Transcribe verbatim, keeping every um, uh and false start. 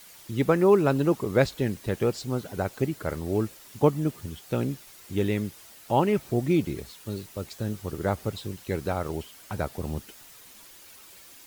یہِ بنٛیوٚو لندنُک ویسٹ اینڈ تھیٹرَس منٛز اداکٲری کرن وول گۄڈٕنیُک ہندوستٲنۍ ییٚلہِ أمۍ آن اے فوگی ڈے یَس منٛز پٲکستٲنۍ فوٹوگرافر سُنٛد کِردار اوس ادا کوٚرمُت۔